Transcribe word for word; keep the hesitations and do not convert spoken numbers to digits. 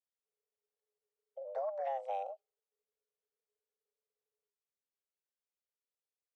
W